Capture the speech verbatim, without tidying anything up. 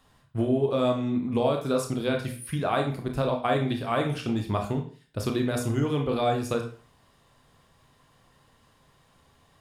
wo ähm, Leute das mit relativ viel Eigenkapital auch eigentlich eigenständig machen. Das wird eben erst im höheren Bereich, das heißt,